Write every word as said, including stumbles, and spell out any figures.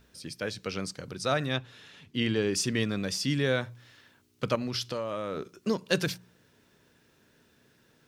Есть типа женское обрезание или семейное насилие, потому что, ну, это...